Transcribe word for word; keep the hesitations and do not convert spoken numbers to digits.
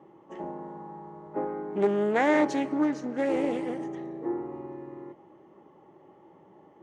The magic was there.